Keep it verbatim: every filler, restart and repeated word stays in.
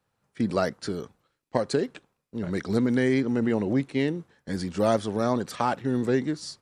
if he'd like to partake, you know, make lemonade, or maybe on a weekend as he drives around. It's hot here in Vegas.